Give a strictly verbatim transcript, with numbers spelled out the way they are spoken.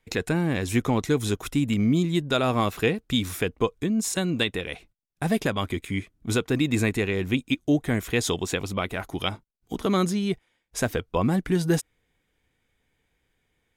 Avec le temps, à ce vieux compte-là vous a coûté des milliers de dollars en frais, puis vous ne faites pas une scène d'intérêt. Avec la Banque Q, vous obtenez des intérêts élevés et aucun frais sur vos services bancaires courants. Autrement dit, ça fait pas mal plus de...